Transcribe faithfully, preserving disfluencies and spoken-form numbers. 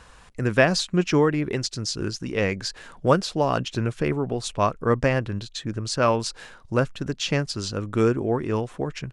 In the vast majority of instances, the eggs, once lodged in a favorable spot, are abandoned to themselves, left to the chances of good or ill fortune.